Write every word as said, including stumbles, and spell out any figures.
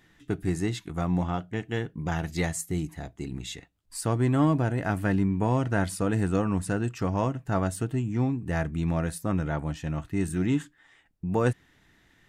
به پزشک و محقق برجسته‌ای تبدیل میشه. سابینا برای اولین بار در سال هزار و نهصد و چهار توسط یونگ در بیمارستان روانشناختی زوریخ با